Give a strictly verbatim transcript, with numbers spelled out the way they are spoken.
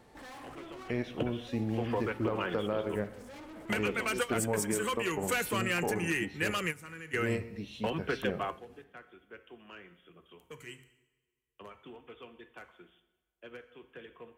Es un símil de flauta larga. De primordial propósito de digitación. Okay. Number two, on person the taxes. Ever to telecom